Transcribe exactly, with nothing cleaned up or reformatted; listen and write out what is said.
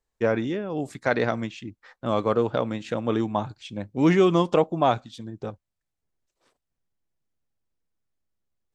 Criaria ou ficaria realmente. Não, agora eu realmente amo ali o marketing, né? Hoje eu não troco o marketing, né? Então.